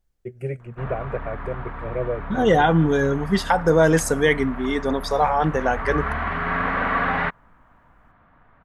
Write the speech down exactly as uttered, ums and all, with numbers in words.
الجيل الجديد عندك عجان بالكهرباء لا والكلام يا ده. عم، مفيش حد بقى لسه بيعجن بايده. انا بصراحه عندي العجان